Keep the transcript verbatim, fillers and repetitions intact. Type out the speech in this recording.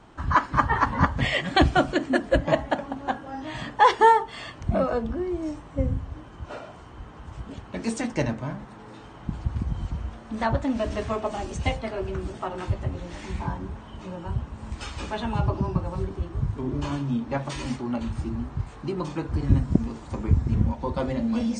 Oh, agoy. Nag-start ka na pa? Dapat hanggang before pa pa nag-start, nagagin mo para makita gano'n ang paano. Di ba ba? Di pa siya mga bagong bagawang bitigo. Oo nga ni. Dapat yung tunag din. Hindi mag-vlog ka na lang sa birthday mo. Ako kami nang may.